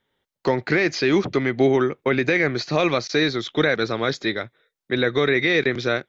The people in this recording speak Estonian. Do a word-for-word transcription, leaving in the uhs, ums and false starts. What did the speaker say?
Konkreetse juhtumi puhul oli tegemist halvas seisus kurepesamastiga, mille korrigeerimise